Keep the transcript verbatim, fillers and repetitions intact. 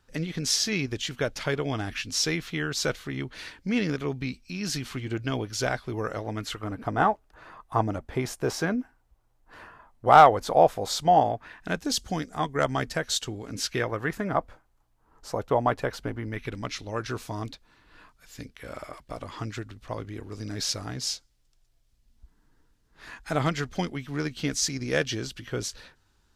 And you can see that you've got Title one Action Safe here set for you, meaning that it'll be easy for you to know exactly where elements are going to come out. I'm going to paste this in. Wow, it's awful small. And at this point, I'll grab my text tool and scale everything up. Select all my text, maybe make it a much larger font. I think uh, about one hundred would probably be a really nice size. At one hundred point, we really can't see the edges because